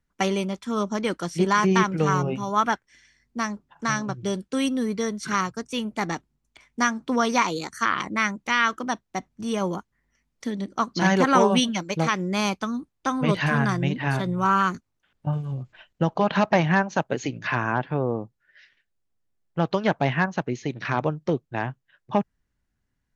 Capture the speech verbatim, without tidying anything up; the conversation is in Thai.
ไปเลยนะเธอเพราะเดี๋ยวก็อดซิลล่ารีตามบๆเลยทำเพราะว่าแบบนางใชนางแบบเดิน่ตุ้ยนุ้ยเดินช้าก็จริงแต่แบบนางตัวใหญ่อะค่ะนางก้าวก็แบบแป๊บเดียวอะเธอนึกออกไหมถ้าเราใช่แล้วก็วิ่งอะไม่แล้วทันแน่ต้องต้องลไม่ทันดเท่านั้นไม่ทันฉันว่าเออแล้วก็ถ้าไปห้างสรรพสินค้าเธอเราต้องอย่าไปห้างสรรพสินค้าบนตึกนะเพราะ